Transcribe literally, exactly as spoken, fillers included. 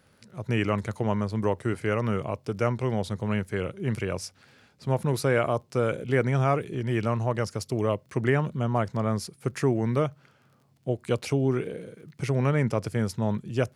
att Nilörn kan komma med en så bra Q fyra nu att den prognosen kommer att infrias. Så man får nog säga att ledningen här i Nilörn har ganska stora problem med marknadens förtroende. Och jag tror personligen inte att det finns någon jätte